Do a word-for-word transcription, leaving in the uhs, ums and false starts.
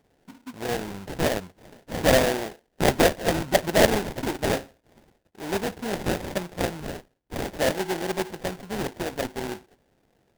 Well, then, so, but that, and that, but that is true. That Liverpool does sometimes, that is a little bit defensively. It feels like they would